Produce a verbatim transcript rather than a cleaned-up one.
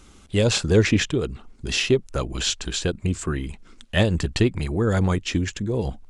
Yes, there she stood, the ship that was to set me free, and to take me where I might choose to go.